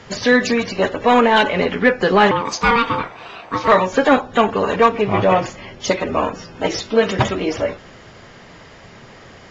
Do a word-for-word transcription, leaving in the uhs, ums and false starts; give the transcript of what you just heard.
surgery to get the bone out, and it ripped the lining of the stomach. It was horrible. So don't don't go there. Don't give your okay. dogs chicken bones. They splinter too easily.